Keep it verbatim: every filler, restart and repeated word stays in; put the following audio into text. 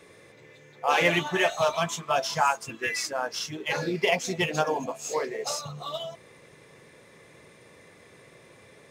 Uh, yeah, we put up a bunch of uh, shots of this uh, shoot, and we actually did another one before this.